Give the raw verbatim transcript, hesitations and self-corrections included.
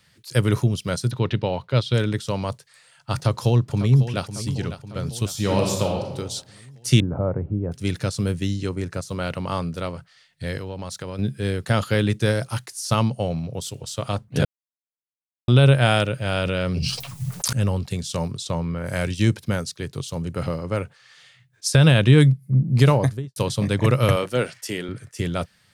evolutionsmässigt går tillbaka så är det liksom att, att ha koll på min plats i gruppen, social status, tillhörighet, vilka som är vi och vilka som är de andra och vad man ska vara eh, kanske lite aktsam om och så. Så att ja. Eller är, är, är någonting som, som är djupt mänskligt och som vi behöver. Sen är det ju gradvis då, som det går över till, till att